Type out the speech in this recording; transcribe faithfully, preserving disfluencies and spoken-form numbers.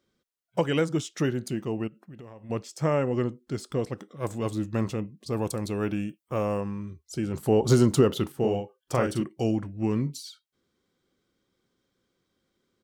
Okay, let's go straight into it because we, we don't have much time. We're going to discuss, like as we've mentioned several times already, um, season four, season two, episode four, titled Old Wounds.